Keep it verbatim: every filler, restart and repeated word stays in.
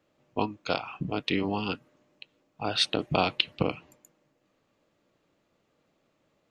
"Wonka, what do you want?" asked the barkeeper.